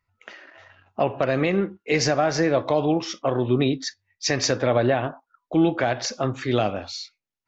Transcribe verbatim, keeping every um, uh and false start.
El parament és a base de còdols arrodonits sense treballar col·locats en filades.